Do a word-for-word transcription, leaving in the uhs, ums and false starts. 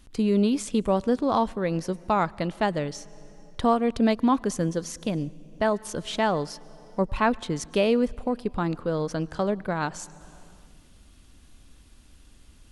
To Eunice he brought little offerings of bark and feathers, taught her to make moccasins of skin, belts of shells, or pouches gay with porcupine quills and colored grass.